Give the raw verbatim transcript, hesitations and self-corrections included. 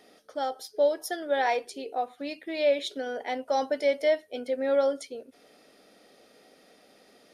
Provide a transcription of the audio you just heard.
Club sports and variety of recreational and competitive intramural team.